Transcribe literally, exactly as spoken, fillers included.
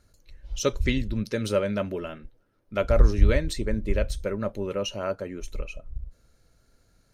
Soc fill d'un temps de venda ambulant, de carros lluents i ben tirats per una poderosa haca llustrosa.